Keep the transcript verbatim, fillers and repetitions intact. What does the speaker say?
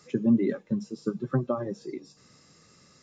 Church of India consists of different dioceses.